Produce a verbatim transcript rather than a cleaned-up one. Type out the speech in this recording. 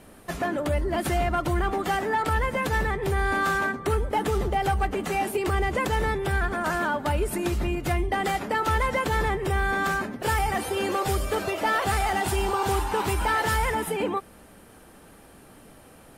తను వెళ్ళ సేవ గుణము గల్ల మన జగనన్న గుండె గుండెలో పట్టి చేసి మన జగనన్న వైసీపీ జెండనెత్త మన జగనన్న రాయలసీమ ముద్దు బిడ్డ రాయలసీమ ముద్దు బిడ్డ రాయలసీమ